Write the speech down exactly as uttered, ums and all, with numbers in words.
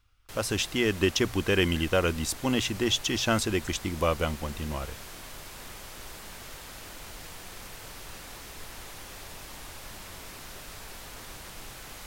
ca să știe de ce putere militară dispune și deci ce șanse de câștig va avea în continuare.